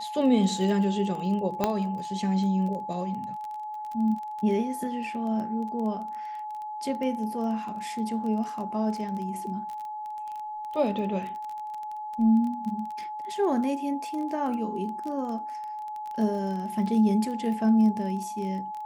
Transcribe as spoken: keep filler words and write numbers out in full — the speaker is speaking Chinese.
宿命实际上就是一种因果报应，我是相信因果报应的。嗯，你的意思是说，如果这辈子做了好事，就会有好报这样的意思吗？对对对。嗯，但是我那天听到有一个，呃，反正研究这方面的一些